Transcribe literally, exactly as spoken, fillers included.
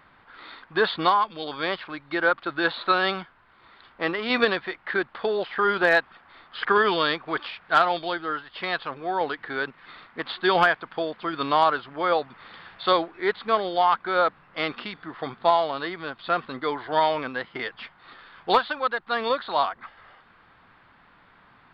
this knot will eventually get up to this thing, and even if it could pull through that screw link, which I don't believe there's a chance in the world it could, it still have to pull through the knot as well. So it's going to lock up and keep you from falling even if something goes wrong in the hitch. Well, let's see what that thing looks like.